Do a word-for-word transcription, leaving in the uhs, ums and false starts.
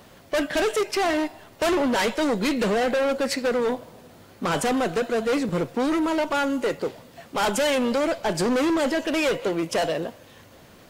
पण खरंच इच्छा आहे, पण नाही तर उगीच ढवळाढवळ कशी करू? माझा मध्य प्रदेश भरपूर मला मान देतो, माझा इंदूर अजूनही माझ्याकडे येतो विचारायला.